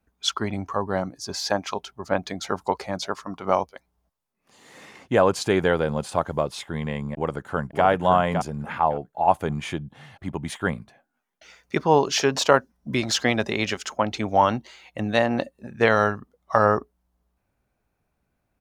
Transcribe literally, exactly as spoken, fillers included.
screening program is essential to preventing cervical cancer from developing. Yeah, let's stay there then. Let's talk about screening. What are the current what guidelines current gu- and how yeah. often should people be screened? People should start being screened at the age of twenty-one, and then there are